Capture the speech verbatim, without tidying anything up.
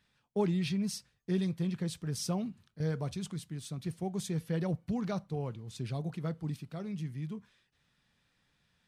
Orígenes, ele entende que a expressão é, batismo com o Espírito Santo e fogo se refere ao purgatório, ou seja, algo que vai purificar o indivíduo.